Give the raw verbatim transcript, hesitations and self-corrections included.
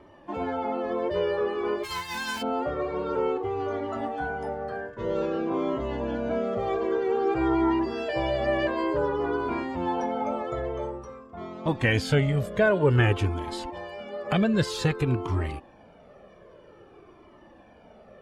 Okay, so you've got to imagine this. I'm in the second grade.